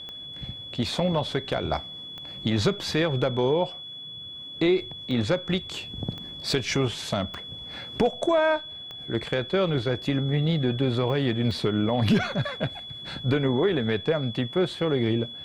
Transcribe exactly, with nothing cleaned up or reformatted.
qui sont dans ce cas-là. Ils observent d'abord et ils appliquent cette chose simple. Pourquoi le Créateur nous a-t-il munis de deux oreilles et d'une seule langue? De nouveau, il les mettait un petit peu sur le grill.